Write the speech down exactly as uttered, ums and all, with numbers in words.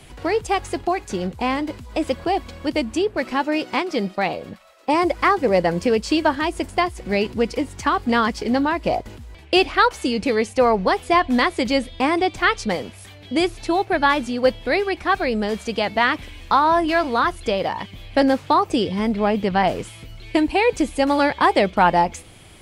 great tech support team, and is equipped with a deep recovery engine frame and algorithm to achieve a high success rate which is top-notch in the market. It helps you to restore WhatsApp messages and attachments. This tool provides you with three recovery modes to get back all your lost data from the faulty Android device. Compared to similar other products,